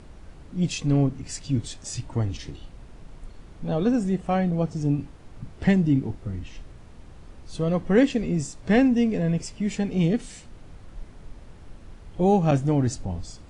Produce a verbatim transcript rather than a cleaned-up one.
Each node executes sequentially. Now let us define what is a pending operation. So an operation is pending in an execution if O has no response.